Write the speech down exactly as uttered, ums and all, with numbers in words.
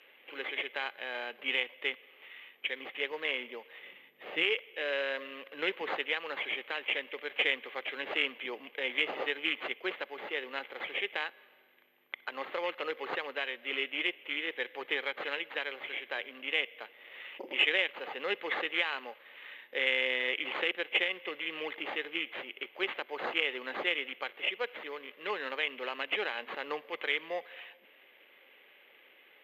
sulle società eh, dirette. Cioè, mi spiego meglio. Se ehm, noi possediamo una società al cento per cento, faccio un esempio, eh, Viesi Servizi, e questa possiede un'altra società, a nostra volta noi possiamo dare delle direttive per poter razionalizzare la società in diretta. Viceversa, se noi possediamo eh, il sei per cento di multiservizi e questa possiede una serie di partecipazioni, noi non avendo la maggioranza non potremmo